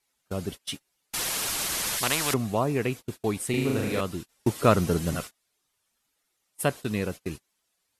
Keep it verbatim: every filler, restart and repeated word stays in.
அதிர்ச்சி. அனைவரும் வாயடைத்துப் போய் செய்வதறியாது உட்கார்ந்திருந்தனர். சற்று நேரத்தில்